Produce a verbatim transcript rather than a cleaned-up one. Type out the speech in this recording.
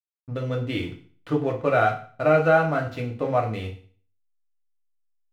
बुंदोंमोन दि ध्रुपदफोरा राजा मानसिं तमारनि